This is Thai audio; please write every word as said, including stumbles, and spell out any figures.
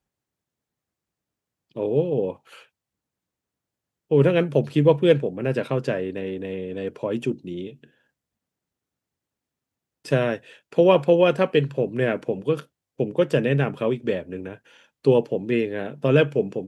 โอ้โอ้ถ้างั้นผมคิดว่าเพื่อนผมมันน่าจะเข้าใจในในในพอยต์จุดนี้ใช่เพราะว่าเพราะว่าถ้าเป็นผมเนี่ยผมก็ผมก็จะแนะนำเขาอีกแบบหนึ่งนะตัวผมเองอะตอนแรกผมผม